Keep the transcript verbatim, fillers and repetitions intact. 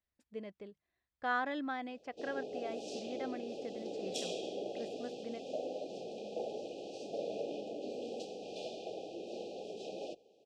ദിനത്തിൽ കാറൽമാനെ ചക്രവർത്തിയായി കിരീടമണിയിച്ചതിനുശേഷം ക്രിസ്മസ് ദിന